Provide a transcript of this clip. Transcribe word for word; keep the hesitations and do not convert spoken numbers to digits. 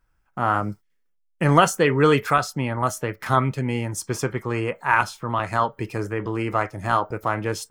Um, unless they really trust me, unless they've come to me and specifically asked for my help because they believe I can help. If I'm just